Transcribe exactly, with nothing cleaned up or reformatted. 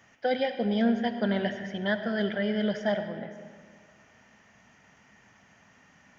La historia comienza con el asesinato del Rey de los Árboles.